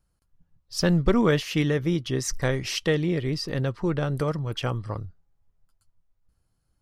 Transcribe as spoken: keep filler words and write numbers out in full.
Senbrue ŝi leviĝis kaj ŝteliris en apudan dormoĉambron.